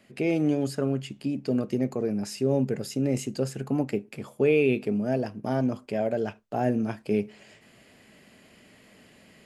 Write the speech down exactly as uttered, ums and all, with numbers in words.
pequeño, un ser muy chiquito, no tiene coordinación, pero sí necesito hacer como que, que juegue, que mueva las manos, que abra las palmas, que